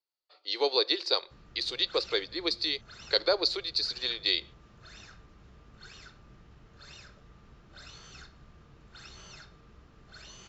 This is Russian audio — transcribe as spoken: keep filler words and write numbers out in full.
его владельцам и судить по справедливости, когда вы судите среди людей.